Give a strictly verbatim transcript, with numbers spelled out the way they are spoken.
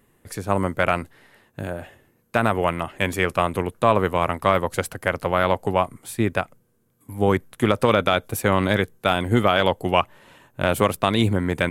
Salmenperän tänä vuonna ensi-iltaan on tullut Talvivaaran kaivoksesta kertova elokuva. Siitä voit kyllä todeta, että se on erittäin hyvä elokuva. Suorastaan ihme, miten